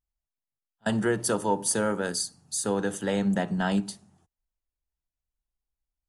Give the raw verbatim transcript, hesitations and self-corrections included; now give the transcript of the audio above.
Hundreds of observers saw the flame that night.